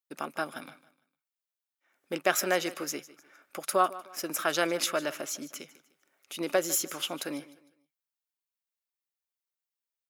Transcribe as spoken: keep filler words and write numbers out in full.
ne parle pas vraiment. Mais le personnage est posé. Pour toi, ce ne sera jamais le choix de la facilité. Tu n'es pas ici pour chantonner.